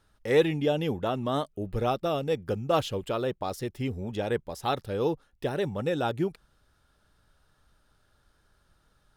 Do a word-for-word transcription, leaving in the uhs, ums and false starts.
air ઇન્ડિયાની ઉડાનમાં ઉભરાતા અને ગંદા શૌચાલય પાસેથી હું જ્યારે પસાર થયો ત્યારે મને લાગ્યું